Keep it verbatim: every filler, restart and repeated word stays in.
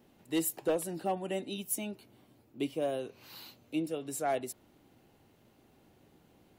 This doesn't come with an heatsink because Intel decided